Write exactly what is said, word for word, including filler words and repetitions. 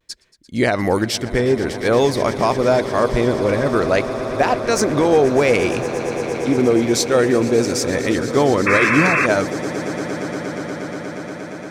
you have a mortgage to pay, there's bills on top of that, car payment, whatever. Like, that doesn't go away, even though you just started your own business and, and you're going, right? You have to have